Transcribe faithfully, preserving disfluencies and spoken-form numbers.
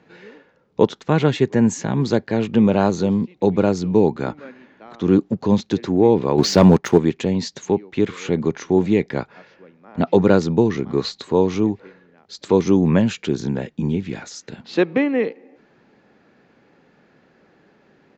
Odtwarza się ten sam za każdym razem obraz Boga, który ukonstytuował samo człowieczeństwo pierwszego człowieka. Na obraz Boży go stworzył, stworzył mężczyznę i niewiastę.